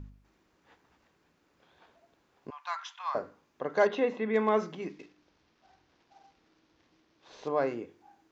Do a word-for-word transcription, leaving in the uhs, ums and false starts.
Ну так что, прокачай себе мозги свои.